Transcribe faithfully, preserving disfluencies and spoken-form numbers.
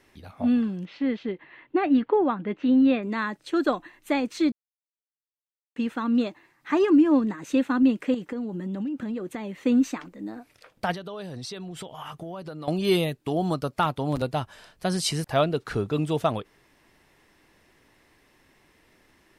嗯，是是。那以过往的经验，那邱总在治皮方面还有没有哪些方面可以跟我们农民朋友在分享的呢？大家都会很羡慕说，哇，国外的农业多么的大多么的大，但是其实台湾的可耕作范围